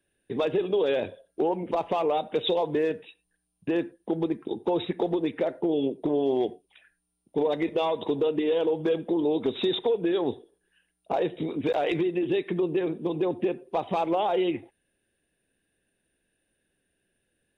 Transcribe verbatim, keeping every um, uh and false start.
mas ele não é. O homem para falar pessoalmente, de comunica, se comunicar com, com, com o Aguinaldo, com o Daniel, ou mesmo com o Lucas, se escondeu. Aí, aí vem dizer que não deu, não deu tempo para falar, aí